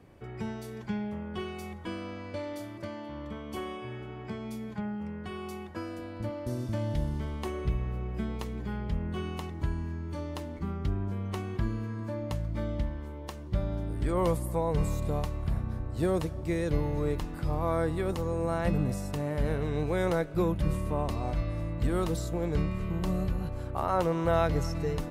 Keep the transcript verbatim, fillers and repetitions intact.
You're a falling star, you're the getaway car, you're the line in the sand when I go too far. You're the swimming pool on an August day.